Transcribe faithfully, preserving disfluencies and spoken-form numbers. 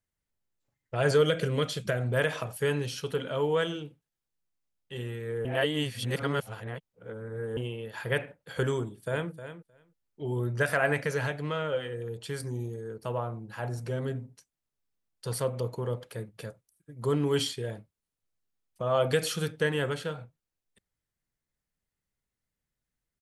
عايز اقول لك الماتش بتاع امبارح حرفيا الشوط الاول. إيه، نهائي في نهائي في نهائي إيه، حاجات حلول فاهم فاهم ودخل علينا كذا هجمه. إيه، تشيزني طبعا حارس جامد، تصدى كرة كانت كانت جون وش يعني. فجت الشوط التاني يا باشا.